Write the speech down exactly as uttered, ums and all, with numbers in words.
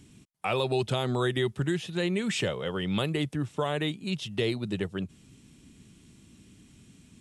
I Love Old Time Radio produces a new show every Monday through Friday, each day with a different